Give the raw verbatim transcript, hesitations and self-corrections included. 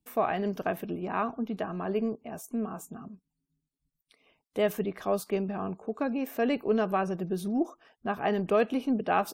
vor einem Dreivierteljahr und die damaligen ersten Maßnahmen. Der für die Kraus GmbH und Co. KG völlig unerwartete Besuch nach einem deutlichen Bedarfs